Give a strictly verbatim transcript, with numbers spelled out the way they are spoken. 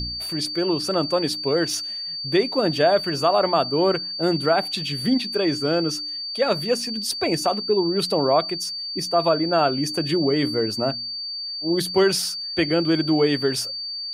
Jeffries pelo San Antonio Spurs, Daquan Jeffries, alarmador, undrafted de vinte e três anos, que havia sido dispensado pelo Houston Rockets, estava ali na lista de waivers, né? O Spurs, pegando ele do waivers,